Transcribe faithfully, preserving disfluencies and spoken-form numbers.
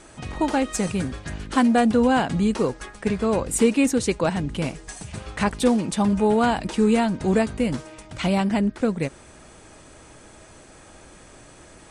포괄적인 한반도와 미국 그리고 세계 소식과 함께 각종 정보와 교양, 오락 등 다양한 프로그램